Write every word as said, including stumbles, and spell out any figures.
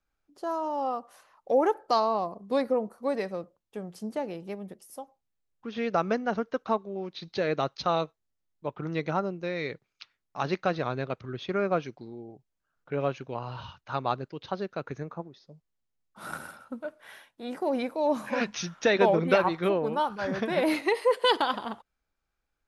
진짜 어렵다. 너희 그럼 그거에 대해서 좀 진지하게 얘기해 본 적 있어? 굳이 난 맨날 설득하고 진짜 애 낳자 막 그런 얘기 하는데 아직까지 아내가 별로 싫어해가지고 그래가지고 아 다음 아내 또 찾을까 그 생각하고 있어. 이거, 이거. 진짜 너 이건 어디 농담이고 아프구나? 나 요새.